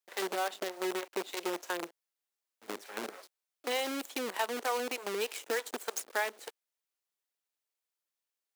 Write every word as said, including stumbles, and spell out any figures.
Okay, Josh, I really appreciate your time. Thanks for having us. And if you haven't already, make sure to subscribe to